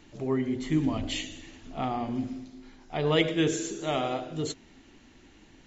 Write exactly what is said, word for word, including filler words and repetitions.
bore you too much. Um, I like this, uh, this